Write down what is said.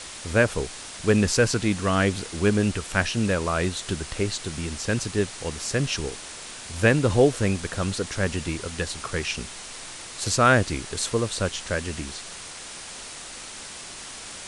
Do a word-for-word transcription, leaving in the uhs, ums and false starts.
Therefore, when necessity drives women to fashion their lives to the taste of the insensitive or the sensual, then the whole thing becomes a tragedy of desecration. Society is full of such tragedies.